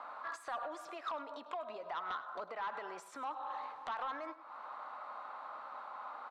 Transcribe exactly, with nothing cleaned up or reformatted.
Sa uspjehom i pobjedama odradili smo parlament